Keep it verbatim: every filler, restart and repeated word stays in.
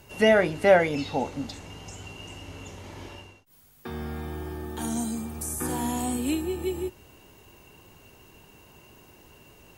Very, very important.